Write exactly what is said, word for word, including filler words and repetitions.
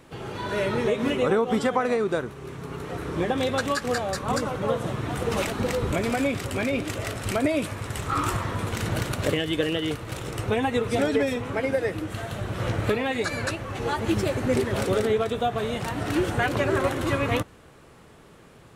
अरे वो पीछे पड़ गई उधर। मैडम एक बार जो थोड़ा money money money money Kareena जी करीना जी करीना जी रुकिए मनी दे दे करीना जी थोड़ा सा ये बाजू तो आप आइए।